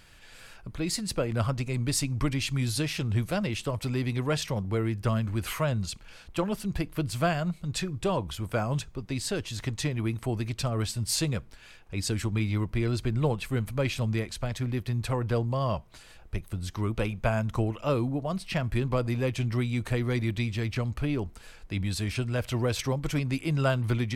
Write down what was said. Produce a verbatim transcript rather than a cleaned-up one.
Police in Spain are hunting a missing British musician who vanished after leaving a restaurant where he dined with friends. Jonathan Pickford's van and two dogs were found, but the search is continuing for the guitarist and singer. A social media appeal has been launched for information on the expat who lived in Torre del Mar. Pickford's group, a band called O, were once championed by the legendary U K radio D J John Peel. The musician left a restaurant between the inland villages